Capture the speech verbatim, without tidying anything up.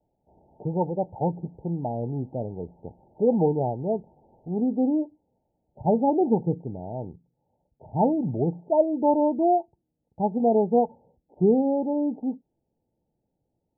그거보다 더 깊은 마음이 있다는 것이죠. 그건 뭐냐 하면 우리들이 잘 살면 좋겠지만 잘 못 살더라도 다시 말해서 죄를 짓